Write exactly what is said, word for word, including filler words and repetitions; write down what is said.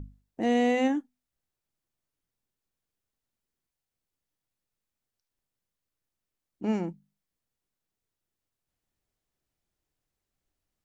É, hum,